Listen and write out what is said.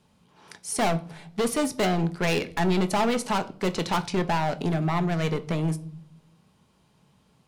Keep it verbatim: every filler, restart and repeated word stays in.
So this has been great. I mean, it's always talk, good to talk to you about, you know, mom-related things.